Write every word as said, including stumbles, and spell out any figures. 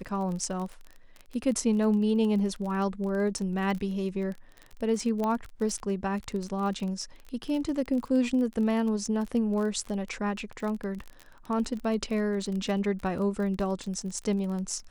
to call himself. He could see no meaning in his wild words and mad behavior, but as he walked briskly back to his lodgings, he came to the conclusion that the man was nothing worse than a tragic drunkard, haunted by terrors engendered by overindulgence in stimulants.